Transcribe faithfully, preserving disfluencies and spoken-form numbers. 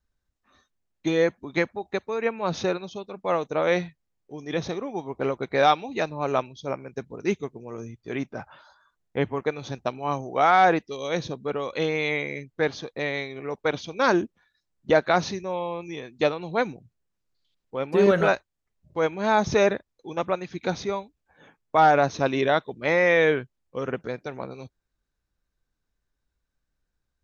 ¿Qué, qué, po- qué podríamos hacer nosotros para otra vez unir ese grupo? Porque lo que quedamos ya nos hablamos solamente por Discord, como lo dijiste ahorita. Es porque nos sentamos a jugar y todo eso, pero en, perso- en lo personal ya casi no, ni- ya no nos vemos. Podemos, Sí, ir bueno, pla- podemos hacer una planificación para salir a comer o de repente, hermano, nos